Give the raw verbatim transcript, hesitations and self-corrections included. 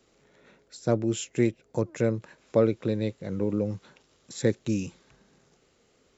Saiboo Street Outram Polyclinic and Lorong Stangee